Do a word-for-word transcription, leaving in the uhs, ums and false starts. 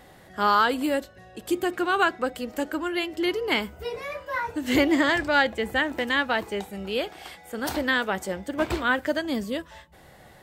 Hayır. İki takıma bak bakayım. Takımın renkleri ne? Fenerbahçe. Fenerbahçe. Sen Fenerbahçe'sin diye sana Fenerbahçe. Dur bakayım arkada ne yazıyor?